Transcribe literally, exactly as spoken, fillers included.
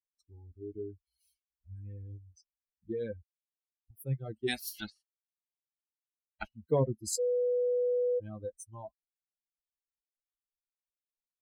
It's called Voodoo. And yeah, I think I guess just I've got to decide now that's not